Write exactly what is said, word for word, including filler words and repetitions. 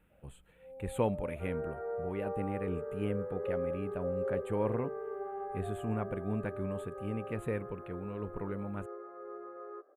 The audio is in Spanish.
que son, por ejemplo, ¿voy a tener el tiempo que amerita un cachorro? Esa es una pregunta que uno se tiene que hacer, porque uno de los problemas más